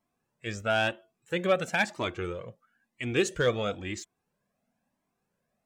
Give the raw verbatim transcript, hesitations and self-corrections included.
is that, think about the tax collector, though. In this parable, at least,